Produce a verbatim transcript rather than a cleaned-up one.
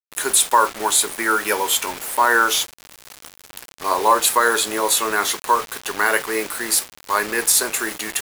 could spark more severe Yellowstone fires. Uh, large fires in Yellowstone National Park could dramatically increase by mid-century due to